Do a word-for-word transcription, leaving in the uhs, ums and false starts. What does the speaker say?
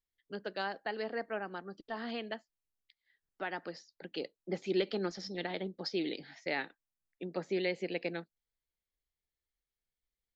Nos tocaba tal vez reprogramar nuestras agendas para pues, porque decirle que no a esa señora era imposible, o sea, imposible decirle que no.